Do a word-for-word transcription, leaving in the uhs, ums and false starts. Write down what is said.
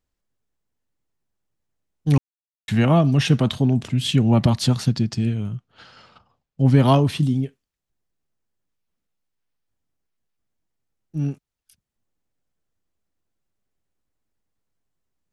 Non, tu verras, moi je sais pas trop non plus si on va partir cet été. euh, On verra au feeling. Mm.